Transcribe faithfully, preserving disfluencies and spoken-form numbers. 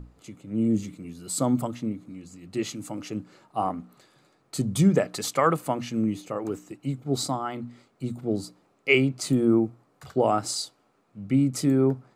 you can use. You can use the sum function. You can use the addition function. Um, to do that, to start a function, you start with the equal sign equals A two plus B two,